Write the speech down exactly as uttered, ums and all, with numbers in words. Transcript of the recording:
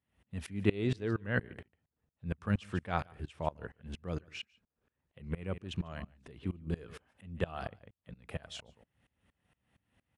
In a few days they were married, and the prince forgot his father and his brothers, and made up his mind that he would live and die in the castle.